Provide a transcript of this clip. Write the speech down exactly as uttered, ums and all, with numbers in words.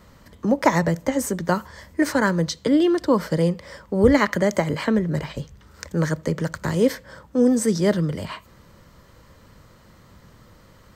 مكعبات تاع الزبده، الفرامج اللي متوفرين والعقده تاع اللحم المرحي. نغطي بالقطايف ونزير مليح.